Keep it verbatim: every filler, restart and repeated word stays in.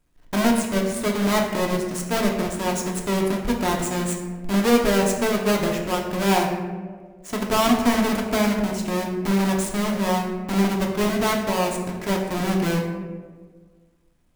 Amidst which city navigators discredit themselves with spades and pickaxes, and wheelbarrows full of rubbish blocked the way. So the bomb turned into Farrington Street, and went up Snow Hill, and into the grim black walls of dreadful Newgate.